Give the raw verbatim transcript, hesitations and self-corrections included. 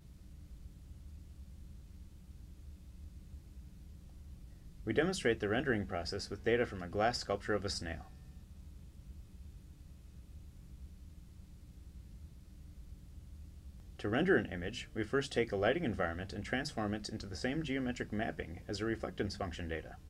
We demonstrate the rendering process with data from a glass sculpture of a snail. To render an image, we first take a lighting environment and transform it into the same geometric mapping as a reflectance function data.